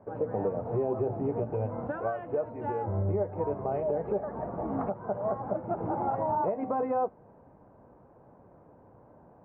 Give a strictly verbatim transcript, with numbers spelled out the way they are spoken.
Tickle this. Yeah, Jesse, you can do it. Well, Jesse's in. You're a kid in mind, aren't you? Anybody else?